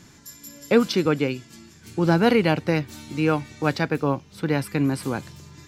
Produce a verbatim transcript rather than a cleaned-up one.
Eutsi goiei, udaberrira arte, dio WhatsAppeko zure azken mezuak.